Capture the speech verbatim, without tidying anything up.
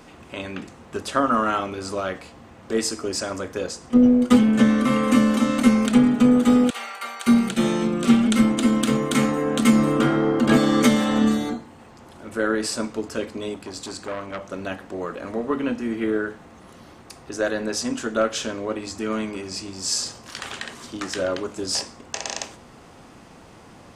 and the turnaround is like, basically sounds like this. A very simple technique is just going up the neck board. And what we're going to do here is that in this introduction, what he's doing is he's he's uh, with his